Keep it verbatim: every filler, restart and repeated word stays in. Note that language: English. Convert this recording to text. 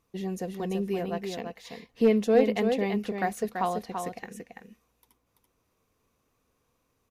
visions of winning the election. He enjoyed entering progressive politics again.